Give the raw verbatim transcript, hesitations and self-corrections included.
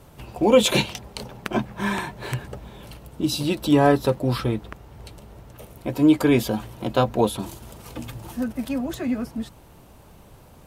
Курочкой? И сидит, яйца кушает. Это не крыса, это опоссум. Такие уши у него смешные.